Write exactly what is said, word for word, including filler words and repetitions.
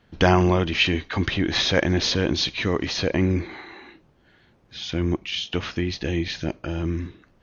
download if your computer's set in a certain security setting. So much stuff these days that um,